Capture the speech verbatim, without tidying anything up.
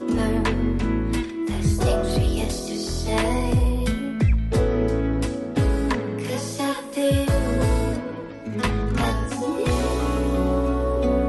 There's things we used to say, 'cause I feel